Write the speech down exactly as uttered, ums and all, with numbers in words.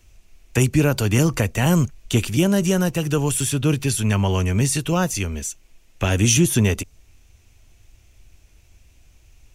Taip yra todėl, kad ten kiekvieną dieną tekdavo susidurti su nemaloniomis situacijomis. Pavyzdžiui, su netik...